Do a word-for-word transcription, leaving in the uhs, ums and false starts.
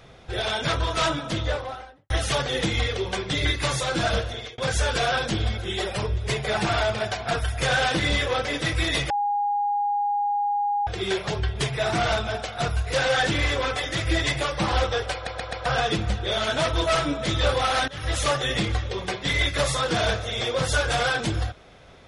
يا نبضا بجوانح صدري أهديك صلاتي وسلامي في حبك هامت أفكاري وبذكرك في حبك هامت أفكاري وبذكرك طابت حالي يا نبضا بجوانح صدري أهديك صلاتي وسلامي